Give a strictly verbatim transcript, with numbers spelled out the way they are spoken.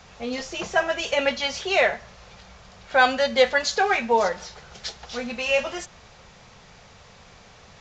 And you see some of the images here from the different storyboards, where you'll be able to